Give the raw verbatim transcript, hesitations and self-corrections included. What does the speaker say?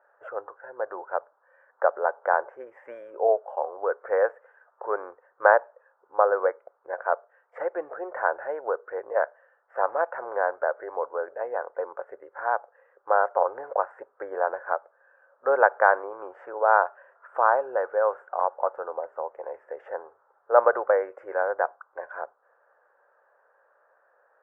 ชวนทุกท่านมาดูครับกับหลักการที่ ซี อี โอ ของ WordPress คุณแมตต์ มาเลเวกนะครับใช้เป็นพื้นฐานให้ WordPress เนี่ยสามารถทำงานแบบ Remote Work ได้อย่างเต็มประสิทธิภาพมาต่อเนื่องกว่าสิบปีแล้วนะครับโดยหลักการนี้มีชื่อว่า Five Levels of Autonomous Organization เรามาดูไปทีละระดับนะครับ